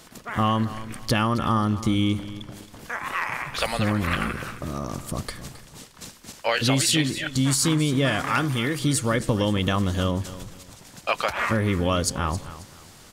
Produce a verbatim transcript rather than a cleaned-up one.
Um, down on the... Some other corner. Uh, fuck. Or do, you see, do you see me? Yeah, I'm here. He's right below me down the hill. Okay. Where he was. Ow.